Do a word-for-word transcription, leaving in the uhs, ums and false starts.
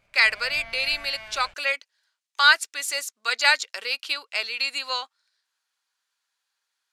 Cadbury dairy milk chocolate, पांच pieces Bajaj रेखीव LED दिवो